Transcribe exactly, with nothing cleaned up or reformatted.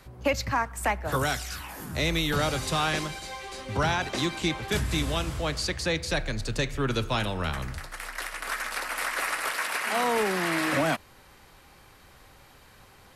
Hitchcock Psycho. Correct. Amy, you're out of time. Brad, you keep fifty-one point six eight seconds to take through to the final round. Oh. Wow.